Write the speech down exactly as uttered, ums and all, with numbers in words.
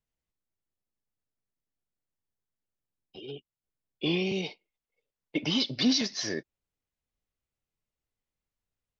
え、えーえ美、美術。